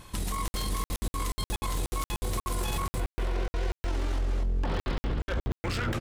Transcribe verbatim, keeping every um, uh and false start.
Мужик,